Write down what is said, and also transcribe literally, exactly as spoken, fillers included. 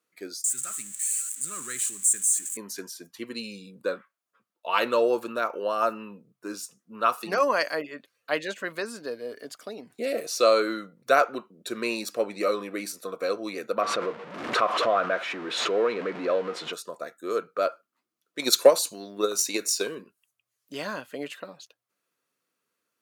because there's nothing, there's no racial insensi- insensitivity that I know of in that one. There's nothing. No, I, I, I just revisited it. It's clean. Yeah, so that would, to me, is probably the only reason it's not available yet. They must have a tough time actually restoring it. Maybe the elements are just not that good. But fingers crossed, we'll uh, see it soon. Yeah, fingers crossed.